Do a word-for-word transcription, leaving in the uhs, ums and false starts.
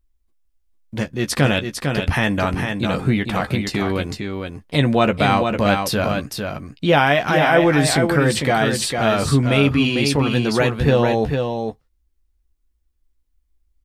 That it's gonna it's gonna depend on depend you know who you're you talking, know, who you're to, talking and, to and and what about and what about but, um, but um, yeah I, I, yeah I would just I, encourage, I guys, encourage guys uh, who may uh, be sort of in the red pill, red pill